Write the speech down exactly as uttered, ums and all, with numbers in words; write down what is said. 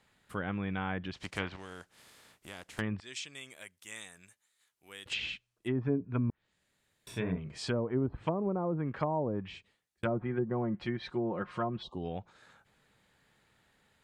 for Emily and I, just because we're, yeah, transitioning again, which isn't the thing. So it was fun when I was in college, because I was either going to school or from school.